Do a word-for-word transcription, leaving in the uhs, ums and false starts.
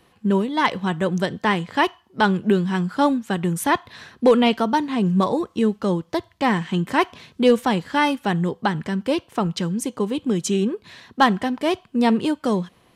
nối lại hoạt động vận tải khách bằng đường hàng không và đường sắt, Bộ này có ban hành mẫu yêu cầu tất cả hành khách đều phải khai và nộp bản cam kết phòng chống dịch covid mười chín. Bản cam kết nhằm yêu cầu